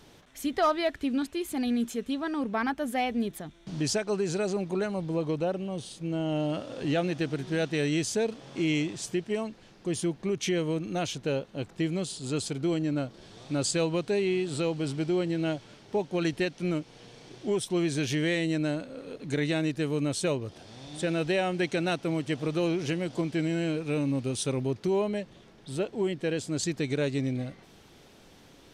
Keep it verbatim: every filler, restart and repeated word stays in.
Сите овие активности се на иницијатива на урбаната заедница. Би сакал да изразам голема благодарност на јавните предпријатија ИСЕР и Стипион, кои се уклучија во нашата активност за средување на населбата и за обезбедување на поквалитетни услови за живење на граѓаните во населбата. Се надевам дека натаму ќе продолжиме континуирано да соработуваме за у интерес на сите граѓани на